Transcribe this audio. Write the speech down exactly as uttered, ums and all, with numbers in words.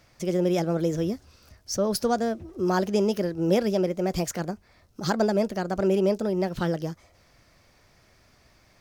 ਕਿ ਜਦੋਂ ਮੇਰੀ ਐਲਬਮ ਰਿਲੀਜ਼ ਹੋਈ ਹੈ। ਸੋ ਉਸ ਤੋਂ ਬਾਅਦ ਮਾਲਕ ਦੀ ਇੰਨੀ ਮਿਹਰ ਰਹੀ ਹੈ ਮੇਰੇ 'ਤੇ, ਮੈਂ ਥੈਂਕਸ ਕਰਦਾ। ਹਰ ਬੰਦਾ ਮਿਹਨਤ ਕਰਦਾ ਪਰ ਮੇਰੀ ਮਿਹਨਤ ਨੂੰ ਇੰਨਾ ਕੁ ਫਲ ਲੱਗਿਆ।